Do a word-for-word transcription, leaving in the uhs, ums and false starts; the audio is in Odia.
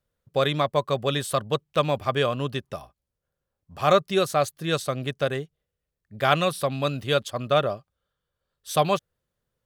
ପରିମାପକ ବୋଲି ସର୍ବୋତ୍ତମ ଭାବେ ଅନୁଦିତ, ଭାରତୀୟ ଶାସ୍ତ୍ରୀୟ ସଙ୍ଗୀତରେ ଗାନ ସମ୍ବନ୍ଧୀୟ ଛନ୍ଦର ସମ